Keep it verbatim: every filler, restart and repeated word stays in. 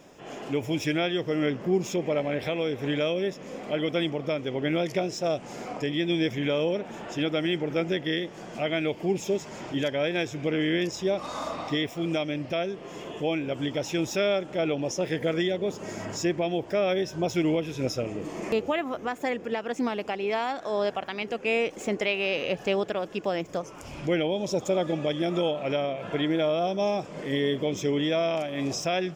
los funcionarios con el curso para manejar los desfibriladores, algo tan importante, porque no alcanza teniendo un desfibrilador, sino también importante que hagan los cursos y la cadena de supervivencia, que es fundamental, con la aplicación cerca, los masajes cardíacos, sepamos cada vez más uruguayos en hacerlo. ¿Cuál va a ser la próxima localidad o departamento que se entregue este otro equipo de estos? Bueno, vamos a estar acompañando a la primera dama eh, con seguridad en Salta.